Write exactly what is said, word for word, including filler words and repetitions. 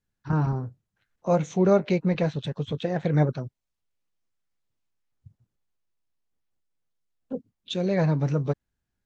हाँ हाँ। और फूड और केक में क्या सोचा है, कुछ सोचा है या फिर मैं बताऊं? तो चलेगा ना, मतलब